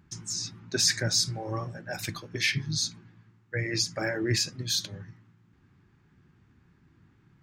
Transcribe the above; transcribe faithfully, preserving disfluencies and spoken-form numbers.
Discuss moral and ethical issues raised by a recent news story.